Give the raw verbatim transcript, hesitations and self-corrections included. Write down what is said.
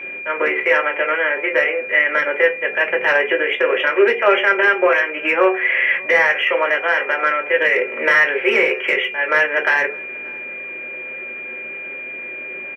من بایستی هموطنان عزیز در این مناطق دقت و توجه داشته باشن. روز چهارشنبه هم بارندگی ها در شمال غرب و مناطق مرزی کشور، مرز غرب